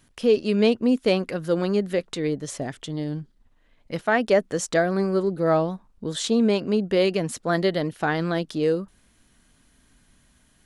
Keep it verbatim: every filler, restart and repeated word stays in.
Kate, you make me think of the winged victory this afternoon. If I get this darling little girl, will she make me big and splendid and fine like you?